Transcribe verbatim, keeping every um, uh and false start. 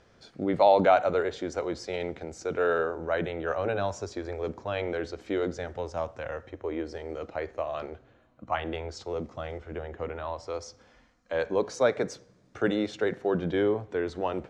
We've all got other issues that we've seen. Consider writing your own analysis using libclang. There's a few examples out there of people using the Python bindings to libclang for doing code analysis. It looks like it's pretty straightforward to do. There's one